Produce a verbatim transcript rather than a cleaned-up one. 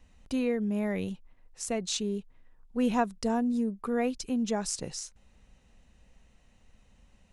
"Dear Mary," said she, "we have done you great injustice.